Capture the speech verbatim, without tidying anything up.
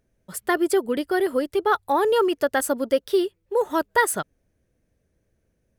ଦସ୍ତାବିଜଗୁଡ଼ିକରେ ହୋଇଥିବା ଅନିୟମିତତା ସବୁ ଦେଖି ମୁଁ ହତାଶ।